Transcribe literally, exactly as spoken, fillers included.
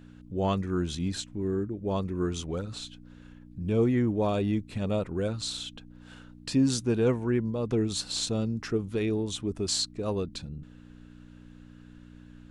Wanderers eastward, wanderers west, know you why you cannot rest? 'Tis that every mother's son travails with a skeleton.